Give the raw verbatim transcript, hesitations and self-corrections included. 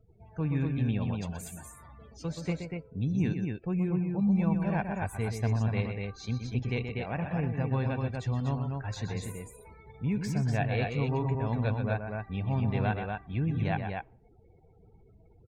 という意味を持ちます。そして、みゆという本名から派生したもので、神秘的で柔らかい歌声が特徴の歌手です。みゆくさんが影響を受けた音楽は、日本ではユイヤ、